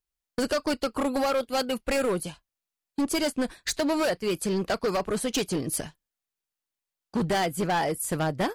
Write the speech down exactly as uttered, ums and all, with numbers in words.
за какой-то круговорот воды в природе? Интересно, что бы вы ответили на такой вопрос, учительница? Куда девается вода,